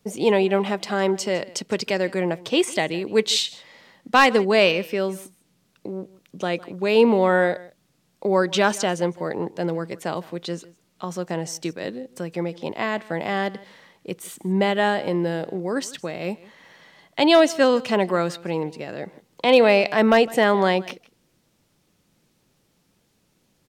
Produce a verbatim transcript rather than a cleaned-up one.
you know, you don't have time to, to put together a good enough case study, which, by the way, feels like way more or just as important than the work itself, which is also kind of stupid. It's like you're making an ad for an ad. It's meta in the worst way. And you always feel kind of gross putting them together. Anyway, I might sound like